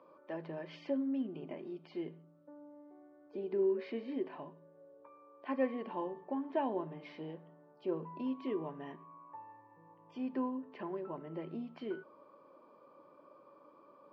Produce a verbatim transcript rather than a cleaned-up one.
得着生命里的医治。基督是日头，他这日头光照我们时，就医治我们。基督成为我们的医治。